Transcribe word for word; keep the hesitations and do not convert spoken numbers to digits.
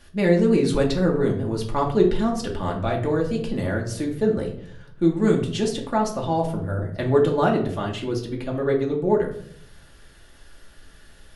Mary Louise went to her room and was promptly pounced upon by Dorothy Kinnair and Sue Finley, who roomed just across the hall from her and were delighted to find she was to become a regular boarder.